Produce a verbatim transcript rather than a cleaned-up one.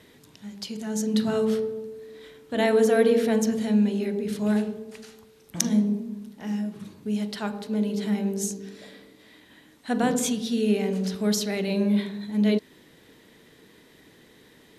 two thousand twelve, but I was already friends with him a year before, and uh, we had talked many times about Sikhi and horse riding, and I